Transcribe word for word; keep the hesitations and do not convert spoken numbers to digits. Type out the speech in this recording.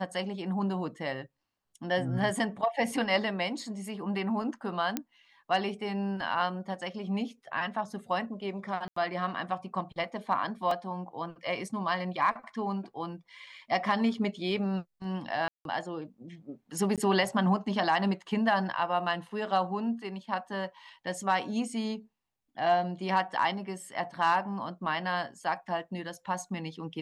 tatsächlich ein Hundehotel. Und das, mhm. das sind professionelle Menschen, die sich um den Hund kümmern, weil ich den ähm, tatsächlich nicht einfach zu Freunden geben kann, weil die haben einfach die komplette Verantwortung und er ist nun mal ein Jagdhund und er kann nicht mit jedem, äh, also sowieso lässt man einen Hund nicht alleine mit Kindern, aber mein früherer Hund, den ich hatte, das war easy, ähm, die hat einiges ertragen und meiner sagt halt, nö, das passt mir nicht und geht